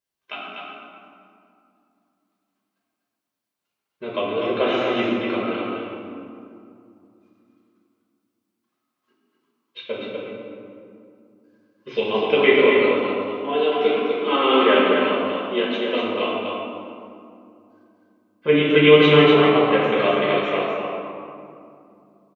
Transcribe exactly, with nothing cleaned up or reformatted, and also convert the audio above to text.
なんか難しすぎるって感じだ。近々そう、全くいかなかった。あ、じゃなくて、あー、いやいや、いや、違うなんか、ふにふに落ちないじゃなかったやつがあってからさ、